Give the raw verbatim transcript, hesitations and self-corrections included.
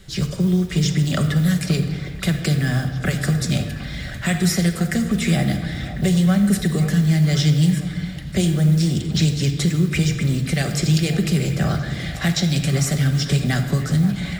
قوڵ و پێشبینی ئەوتۆ ناکرێت کە بگەنە ڕێکەوتنێک. هەردوو سەرۆکەکە وتویانە بە هیوان گفتوگۆکانیان لە ژنیڤ پەیوەندی جێگیرتر و پێشبینی کراوتری لێ بکەوێتەوە، هەرچەندێکە لەسەر هەموو شتێک ناکۆکن